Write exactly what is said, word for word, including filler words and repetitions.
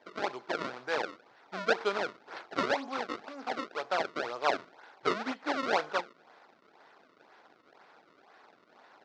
속도가 높게 나오는데 인덕션은 고강도에 삼, 사 분 왔다 갔다 하다가 연비 쪽으로 완전